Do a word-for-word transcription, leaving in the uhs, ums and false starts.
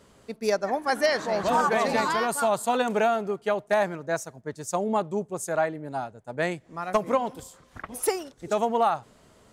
Olimpíada. Vamos fazer, gente? Vamos bem, gente. Olha só, só lembrando que ao término dessa competição, uma dupla será eliminada, tá bem? Maravilha. Estão prontos? Sim. Então vamos lá.